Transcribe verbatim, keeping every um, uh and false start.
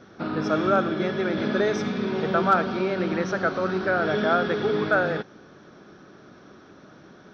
Les saluda Luyendi veintitrés, estamos aquí en la Iglesia Católica de acá de Cúcuta.